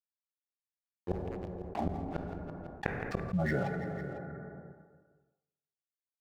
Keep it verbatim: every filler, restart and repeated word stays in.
Majeur.